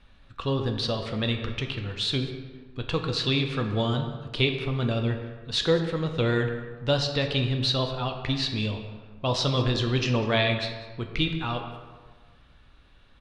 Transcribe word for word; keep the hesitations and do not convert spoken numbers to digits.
to clothe himself from any particular suit, but took a sleeve from one, a cape from another, a skirt from a third, thus decking himself out piecemeal, while some of his original rags would peep out